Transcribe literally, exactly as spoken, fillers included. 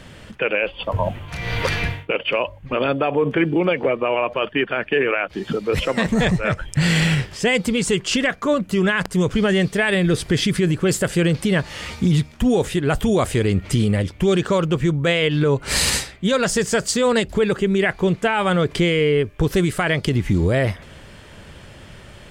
interessano. Perciò me ne andavo in tribuna e guardavo la partita anche gratis, perciò Senti mister, ci racconti un attimo, prima di entrare nello specifico di questa Fiorentina, il tuo, la tua Fiorentina, il tuo ricordo più bello? Io ho la sensazione, quello che mi raccontavano, è che potevi fare anche di più, eh?